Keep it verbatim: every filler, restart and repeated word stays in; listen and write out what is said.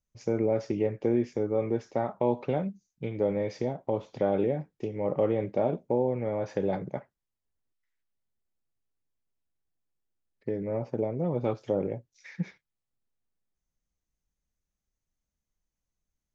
Entonces la siguiente dice, ¿dónde está Auckland? ¿Indonesia, Australia, Timor Oriental o Nueva Zelanda? ¿Qué es Nueva Zelanda o es Australia?